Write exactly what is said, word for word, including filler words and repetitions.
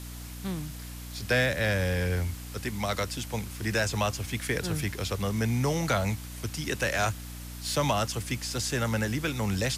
Mm. Så der er, og det er et meget godt tidspunkt, fordi der er så meget trafik, ferietrafik mm. og sådan noget. Men nogle gange, fordi at der er så meget trafik, så sender man alligevel nogle last